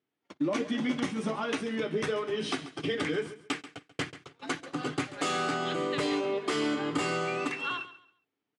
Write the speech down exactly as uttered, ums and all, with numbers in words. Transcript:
Leute, die mindestens so alt sind wie der Peter und ich, kennen das.